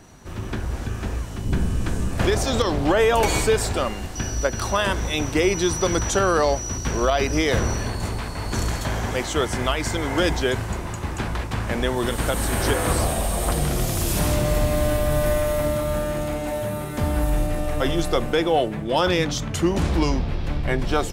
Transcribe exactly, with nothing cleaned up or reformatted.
This is a rail system. The clamp engages the material right here. Make sure it's nice and rigid, and then we're gonna cut some chips. I used a big old one inch tube flute and just